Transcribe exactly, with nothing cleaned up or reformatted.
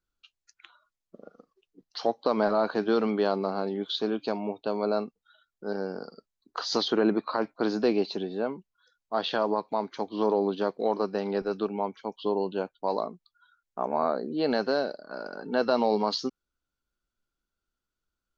Çok da merak ediyorum bir yandan. Hani yükselirken muhtemelen e, kısa süreli bir kalp krizi de geçireceğim. Aşağı bakmam çok zor olacak. Orada dengede durmam çok zor olacak falan. Ama yine de e, neden olmasın?